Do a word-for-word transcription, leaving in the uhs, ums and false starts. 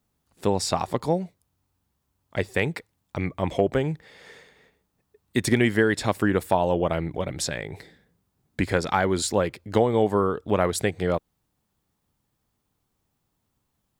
philosophical, I think. I'm I'm hoping. It's going to be very tough for you to follow what I'm what I'm saying, because I was like going over what I was thinking about.